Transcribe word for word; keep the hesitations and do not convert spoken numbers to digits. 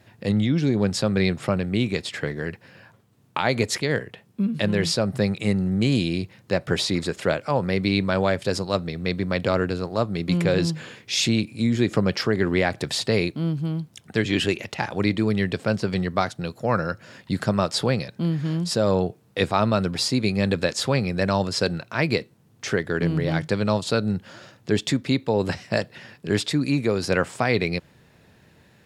And usually when somebody in front of me gets triggered, I get scared. Mm-hmm. And there's something in me that perceives a threat. Oh, maybe my wife doesn't love me. Maybe my daughter doesn't love me because mm-hmm. she, usually from a triggered reactive state, mm-hmm. there's usually attack. What do you do when you're defensive and you're boxed in a corner? You come out swinging. Mm-hmm. So if I'm on the receiving end of that swinging, then all of a sudden I get triggered and mm-hmm. reactive. And all of a sudden there's two people that, there's two egos that are fighting.